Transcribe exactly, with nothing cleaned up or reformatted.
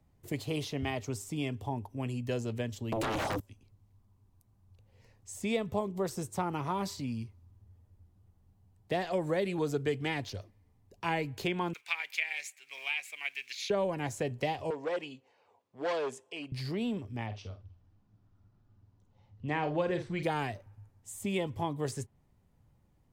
vacation match with C M Punk when he does eventually get healthy. C M Punk versus Tanahashi, that already was a big matchup. I came on the podcast the last time I did the show and I said that already was a dream matchup. Now, what if we got C M Punk versus